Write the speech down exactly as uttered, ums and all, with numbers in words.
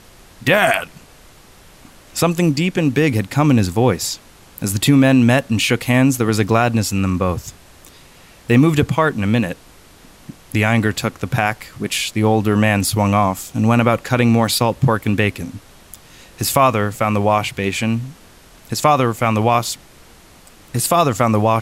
Dad! Something deep and big had come in his voice. As the two men met and shook hands, there was a gladness in them both. They moved apart in a minute. The Inger took the pack, which the older man swung off, and went about cutting more salt pork and bacon. His father found the wash basin. His father found the wash... His father found the wash